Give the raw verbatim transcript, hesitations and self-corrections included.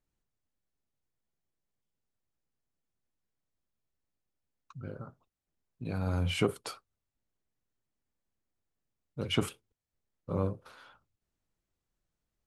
يا شفت. شفت. اه.